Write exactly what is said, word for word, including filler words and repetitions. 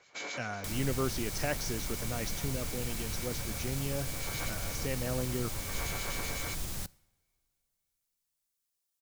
uh, the University of Texas with a nice tune-up win against West Virginia. Uh, Sam Ehlinger